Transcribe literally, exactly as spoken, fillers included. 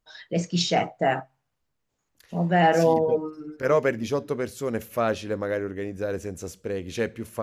le schiscette, Sì, ovvero... per- mm, però per diciotto persone è facile magari organizzare senza sprechi, cioè è più